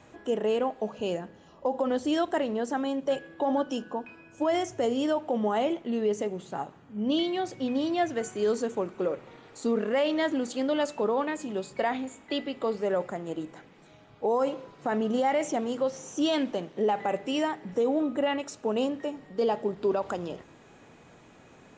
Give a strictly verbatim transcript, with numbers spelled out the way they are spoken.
Guerrero Ojeda, o conocido cariñosamente como Tico, fue despedido como a él le hubiese gustado. Niños y niñas vestidos de folclore, sus reinas luciendo las coronas y los trajes típicos de la Ocañerita. Hoy, familiares y amigos sienten la partida de un gran exponente de la cultura ocañera.